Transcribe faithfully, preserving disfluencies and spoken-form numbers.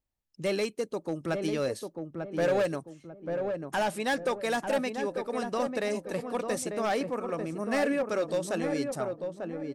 de ley te tocó un platillo de, de eso. Un platillo pero bueno, pero bueno, a la final toqué las tres, me equivoqué como en dos, tres, tres cortecitos ahí por los mismos nervios, pero todo salió bien, chao.